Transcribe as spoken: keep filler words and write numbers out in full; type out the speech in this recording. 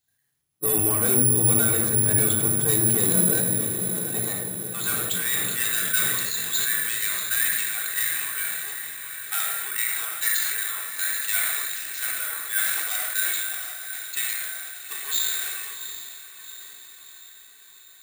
तो मॉडल को बनाने से पहले उसको ट्रेन किया जाता है, ठीक है। तो जब ट्रेन किया जाता है उस टाइम पे ये होता है कि हर एक मॉडल को आपको एक कॉन्टेक्स्ट देना होता है कि आपको किस संदर्भ में आपको बात करनी है, ठीक है। तो उस